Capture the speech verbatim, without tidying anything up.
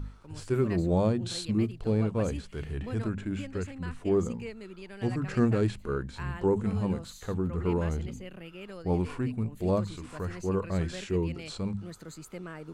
instead of the wide, smooth plain of ice that had hitherto stretched before them. Overturned icebergs and broken hummocks covered the horizon, while the frequent blocks of freshwater ice showed that some